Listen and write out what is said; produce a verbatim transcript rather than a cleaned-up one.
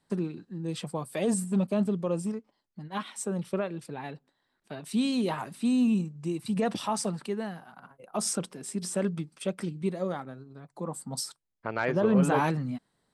اللي شافوها في عز ما كانت البرازيل من احسن الفرق اللي في العالم. ففي في دي- في جاب حصل كده هيأثر تأثير سلبي بشكل كبير قوي على الكرة في مصر. انا عايز فده اللي اقول لك مزعلني يعني.